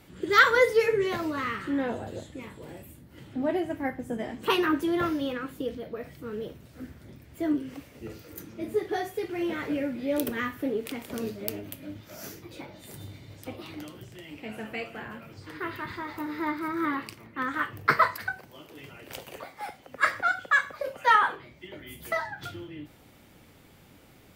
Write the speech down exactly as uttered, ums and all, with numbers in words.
That was your real laugh. No, it wasn't. Yeah, it was. What is the purpose of this? Okay, now do it on me and I'll see if it works on me. So, it's supposed to bring out your real laugh when you press on the chest. Okay. Okay, so fake laugh. Ha ha ha ha ha ha ha ha. Stop. Stop.